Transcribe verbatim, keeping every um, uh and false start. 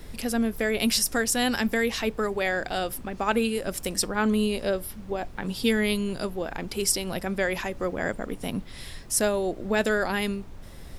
Because I'm a very anxious person, I'm very hyper aware of my body, of things around me, of what I'm hearing, of what I'm tasting. Like, I'm very hyper aware of everything. So whether I'm